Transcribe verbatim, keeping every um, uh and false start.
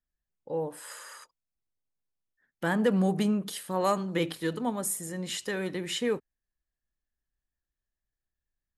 Of. Ben de mobbing falan bekliyordum ama sizin işte öyle bir şey yok.